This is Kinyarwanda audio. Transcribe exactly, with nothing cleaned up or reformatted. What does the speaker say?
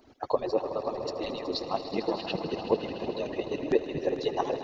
Akomeza avuga ko Minisiteri y'Ubuzima igiye kubafasha kugira ngo ibitaro bya Ruhengeri bibe ibitaro by'intara